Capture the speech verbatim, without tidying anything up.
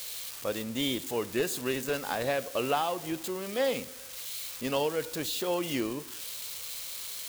But indeed, for this reason, I have allowed you to remain, in order to show you